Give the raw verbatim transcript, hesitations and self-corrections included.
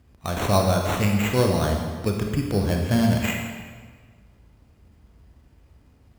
I saw that same shoreline, but the people had vanished.